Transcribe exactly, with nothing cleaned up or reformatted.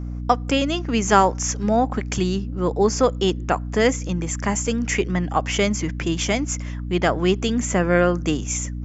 Obtaining results more quickly will also aid doctors in discussing treatment options with patients without waiting several days.